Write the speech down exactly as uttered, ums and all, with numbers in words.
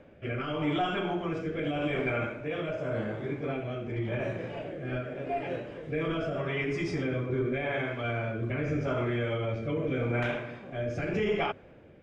நான் வந்து எல்லாத்தையும் மூக்கணும் ஸ்டெப் எல்லாத்துலேயும் இருக்கிறேன். தேவராஜ் சார் இருக்கிறாங்களான்னு தெரியல. தேவராஜ் சாரோடைய என்சிசியில் வந்து இருந்தேன், கணேசன் சாருடைய ஸ்கவுட்டில் இருந்தேன், சஞ்சய்